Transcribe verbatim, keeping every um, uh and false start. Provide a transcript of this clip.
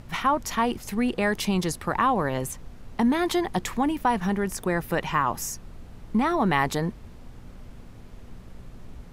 how tight three air changes per hour is, imagine a twenty-five hundred square foot house. Now imagine